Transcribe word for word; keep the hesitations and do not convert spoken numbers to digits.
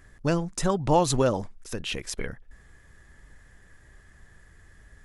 "Well, tell Boswell," said Shakespeare.